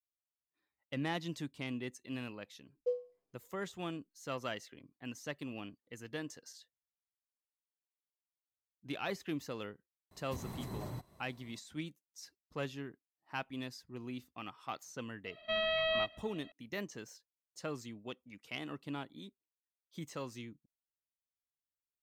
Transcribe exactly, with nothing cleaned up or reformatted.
Imagine two candidates in an election. The first one sells ice cream, and the second one is a dentist. The ice cream seller tells the people, I give you sweets, pleasure, happiness, relief on a hot summer day. My opponent, the dentist, tells you what you can or cannot eat. He tells you